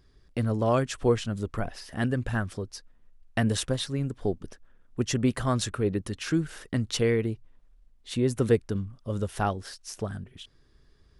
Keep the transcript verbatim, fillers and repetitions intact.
in a large portion of the press and in pamphlets, and especially in the pulpit, which should be consecrated to truth and charity, she is the victim of the foulest slanders.